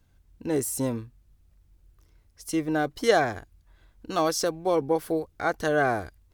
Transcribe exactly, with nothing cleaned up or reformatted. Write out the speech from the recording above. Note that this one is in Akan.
na asiam. Stephen Appiah na ɔhyɛ bɔɔlbɔfo atar a